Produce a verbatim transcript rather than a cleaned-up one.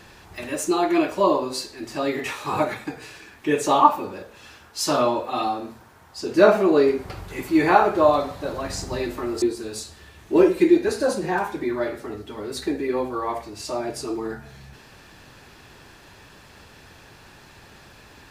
and it's not going to close until your dog gets off of it. So, um, so definitely, if you have a dog that likes to lay in front of the use this, what you can do, this doesn't have to be right in front of the door. This can be over off to the side somewhere.